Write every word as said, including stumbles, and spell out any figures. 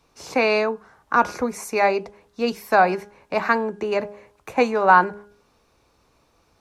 Llew, arllwysiad, ieithoedd, ehangdir, ceulan.